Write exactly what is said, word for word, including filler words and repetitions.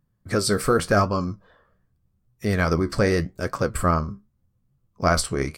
because their first album, you know, that we played a clip from last week,